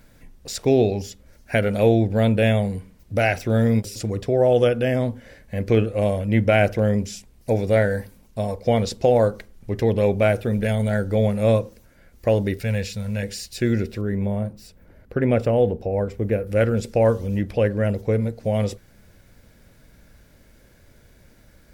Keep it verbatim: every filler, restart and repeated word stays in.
Schools had an old rundown bathroom, so we tore all that down and put uh, new bathrooms over there. Uh, Kiwanis Park, we tore the old bathroom down there going up, probably be finished in the next two to three months. Pretty much all the parks. We've got Veterans Park with new playground equipment, Kiwanis